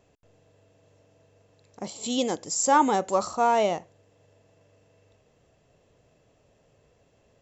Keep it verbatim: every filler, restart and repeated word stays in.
афина ты самая плохая